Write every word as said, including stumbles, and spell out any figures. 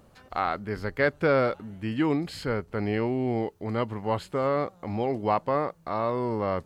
Uh, des d'aquest uh, dilluns uh, teniu una proposta molt guapa al uh,